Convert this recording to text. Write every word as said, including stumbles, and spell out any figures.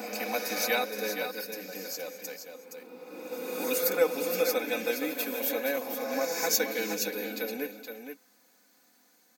زیات دی زیات دی وروستي راپورونه څرګندوي چې اوسنی حکومت هڅه کوي چې د انټرنیټ